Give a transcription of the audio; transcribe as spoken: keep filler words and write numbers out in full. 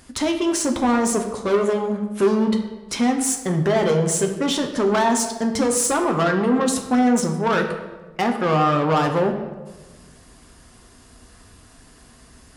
Taking supplies of clothing, food, tents, and bedding sufficient to last until some of our numerous plans of work after our arrival